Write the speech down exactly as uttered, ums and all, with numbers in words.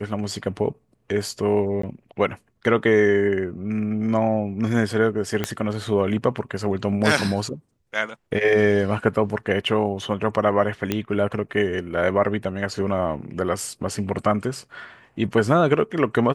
es la música pop. Esto, bueno, creo que no, no es necesario decir si conoces su Dua Lipa porque se ha vuelto muy famosa. Claro. Eh, más que todo porque ha hecho soundtrack para varias películas. Creo que la de Barbie también ha sido una de las más importantes. Y pues nada, creo que lo que más